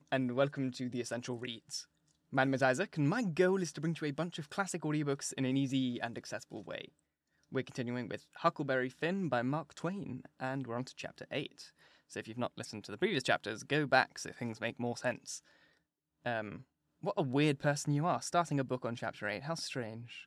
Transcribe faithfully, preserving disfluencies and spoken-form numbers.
and welcome to The Essential Reads. My name is Isaac, and my goal is to bring to you a bunch of classic audiobooks in an easy and accessible way. We're continuing with Huckleberry Finn by Mark Twain, and we're on to chapter eight. So if you've not listened to the previous chapters, go back so things make more sense. Um, what a weird person you are, starting a book on chapter eight, how strange.